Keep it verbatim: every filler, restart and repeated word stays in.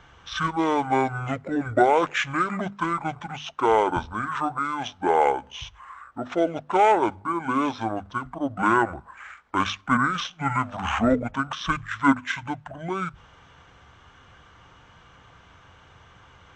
se no, no, no combate nem lutei contra os caras, nem joguei os dados. Eu falo, cara, beleza, não tem problema. A experiência do livro-jogo tem que ser divertida pro leitor.